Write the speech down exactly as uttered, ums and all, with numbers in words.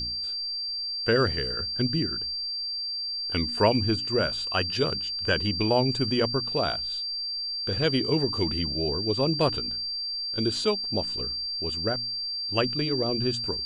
fair hair and beard, and from his dress I judged that he belonged to the upper class. The heavy overcoat he wore was unbuttoned, and the silk muffler was wrapped lightly around his throat.